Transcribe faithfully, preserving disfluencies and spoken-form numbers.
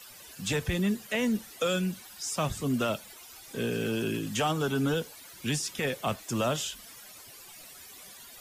cephenin en ön safında e, canlarını riske attılar.